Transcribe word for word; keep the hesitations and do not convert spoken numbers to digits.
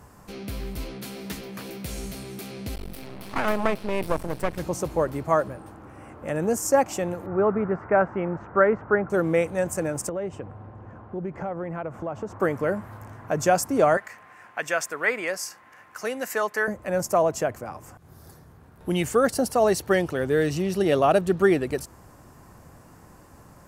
Hi, I'm Mike Madewell from the Technical Support Department. And in this section, we'll be discussing spray sprinkler maintenance and installation. We'll be covering how to flush a sprinkler, adjust the arc, adjust the radius, clean the filter, and install a check valve. When you first install a sprinkler, there is usually a lot of debris that gets